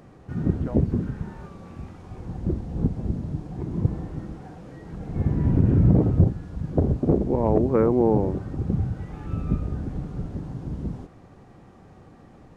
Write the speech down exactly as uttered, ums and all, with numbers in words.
哇，好響喎！